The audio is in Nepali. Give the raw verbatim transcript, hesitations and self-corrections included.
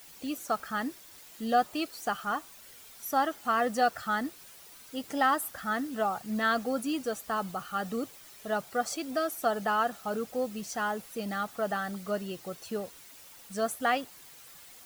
तीस खान, लतिफ शाह, सरफार्ज खान, इखलास खान र नागोजी जस्ता बहादुर र प्रसिद्ध सरदारहरूको विशाल सेना प्रदान गरिएको थियो, जसलाई